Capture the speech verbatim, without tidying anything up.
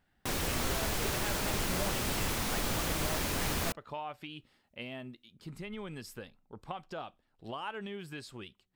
Cup of coffee and continuing this thing. We're pumped up. A lot of news this week.